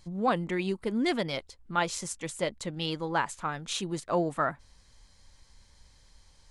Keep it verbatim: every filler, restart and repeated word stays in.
"Wonder you can live in it," my sister said to me the last time she was over.